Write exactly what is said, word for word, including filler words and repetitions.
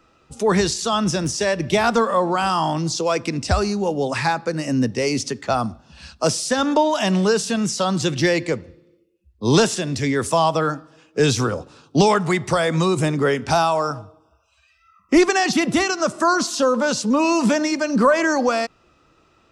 for his sons and said, gather around so I can tell you what will happen in the days to come. Assemble and listen, sons of Jacob. Listen to your father, Israel. Lord, we pray, move in great power. Even as you did in the first service, move in even greater way.